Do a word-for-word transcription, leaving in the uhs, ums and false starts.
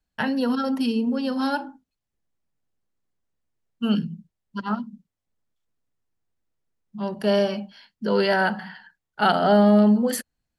Ăn nhiều hơn thì mua nhiều hơn. Ừ. Đó. Ok. Rồi à, ở mua sắm